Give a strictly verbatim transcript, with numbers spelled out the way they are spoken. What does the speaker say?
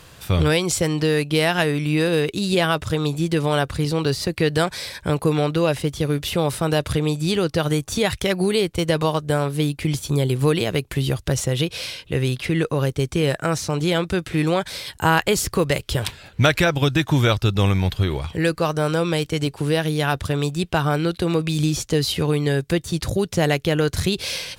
Enfin. Oui, une scène de guerre a eu lieu hier après-midi devant la prison de Sequedin. Un commando a fait irruption en fin d'après-midi. L'auteur des tirs cagoulés était d'abord d'un véhicule signalé volé avec plusieurs passagers. Le véhicule aurait été incendié un peu plus loin à Escobec. Macabre découverte dans le Montreuillois. Le corps d'un homme a été découvert hier après-midi par un automobiliste sur une petite route à la Caloterie.